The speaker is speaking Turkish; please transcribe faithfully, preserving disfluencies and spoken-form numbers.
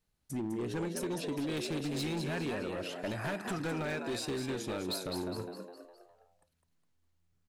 Yaşamak istediğin şekilde yaşayabileceğin her yer var. Yani her türden hayat yaşayabiliyorsun abi İstanbul'da.